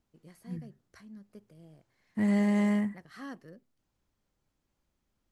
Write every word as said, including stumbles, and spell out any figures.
野菜がいっぱい乗ってて、で、なんかハーブ